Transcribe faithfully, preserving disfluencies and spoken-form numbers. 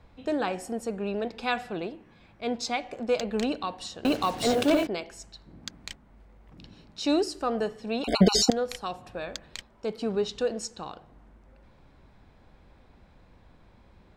the license agreement carefully and check the Agree option, option and click Next. Choose from the three additional software that you wish to install.